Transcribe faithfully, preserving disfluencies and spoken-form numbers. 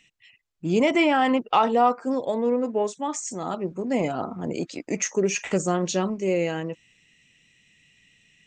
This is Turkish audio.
Yine de yani ahlakını, onurunu bozmazsın abi. Bu ne ya? Hani iki, üç kuruş kazanacağım diye yani